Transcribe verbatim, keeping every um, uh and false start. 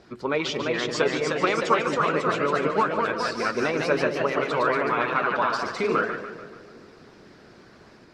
Inflammation here, and so the inflammatory component is really important. It's, you know, the name says inflammatory myofibroblast tumor.